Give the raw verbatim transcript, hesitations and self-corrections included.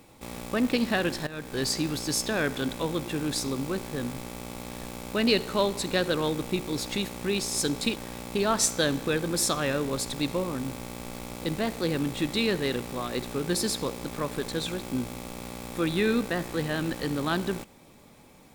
When King Herod heard this, he was disturbed, and all of Jerusalem with him. When he had called together all the people's chief priests and teachers, he asked them where the Messiah was to be born. In Bethlehem in Judea, they replied, for this is what the prophet has written. For you, Bethlehem, in the land of